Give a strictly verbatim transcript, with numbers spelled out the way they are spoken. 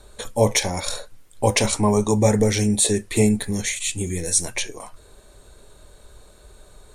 oczach, oczach małego barbarzyńcy piękność niewiele znaczyła.